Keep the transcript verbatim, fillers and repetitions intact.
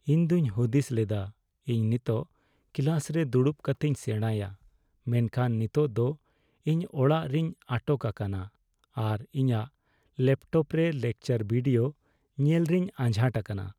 ᱤᱧ ᱫᱩᱧ ᱦᱩᱫᱤᱥ ᱞᱮᱫᱟ ᱤᱧ ᱱᱤᱛᱚᱜ ᱠᱞᱟᱥ ᱨᱮ ᱫᱩᱲᱩᱵ ᱠᱟᱛᱮᱧ ᱥᱮᱬᱟᱭᱟ, ᱢᱮᱱᱠᱷᱟᱱ ᱱᱤᱛᱚᱜ ᱫᱚ ᱤᱧ ᱚᱲᱟᱜ ᱨᱮᱧ ᱟᱴᱚᱠ ᱟᱠᱟᱱᱟ ᱟᱨ ᱤᱧᱟᱹᱜ ᱞᱮᱯᱴᱚᱯ ᱨᱮ ᱞᱮᱠᱪᱟᱨ ᱵᱷᱤᱰᱤᱭᱳ ᱧᱮᱞ ᱨᱮᱧ ᱟᱡᱷᱟᱴ ᱟᱠᱟᱱᱟ ᱾